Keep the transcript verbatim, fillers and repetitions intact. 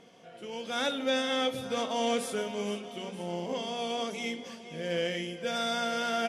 تو قلب هفت آسمون تو ماهیم حیدر.